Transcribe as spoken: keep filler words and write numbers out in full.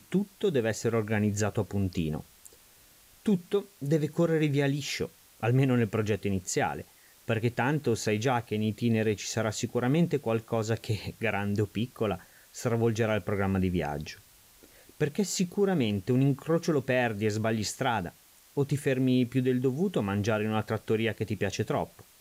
Tutto deve essere organizzato a puntino. Tutto deve correre via liscio, almeno nel progetto iniziale, perché tanto sai già che in itinere ci sarà sicuramente qualcosa che, grande o piccola, stravolgerà il programma di viaggio. Perché sicuramente un incrocio lo perdi e sbagli strada, o ti fermi più del dovuto a mangiare in una trattoria che ti piace troppo,